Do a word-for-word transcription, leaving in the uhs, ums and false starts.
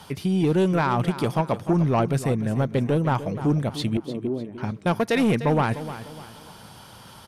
ที่เรื่องราวที่เกี่ยวข้องกับหุ้น ร้อยเปอร์เซ็นต์ เนี่ยมันเป็นเรื่องราวของหุ้นกับชีวิตด้วยครับเราก็จะได้เห็นประวัติ